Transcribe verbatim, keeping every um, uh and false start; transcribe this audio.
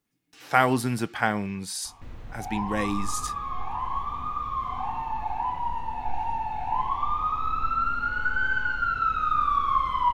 thousands of pounds has been raised.